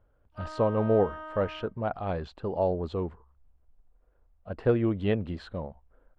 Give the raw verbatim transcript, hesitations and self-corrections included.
I saw no more, for I shut my eyes till all was over. I tell you again, Giscon,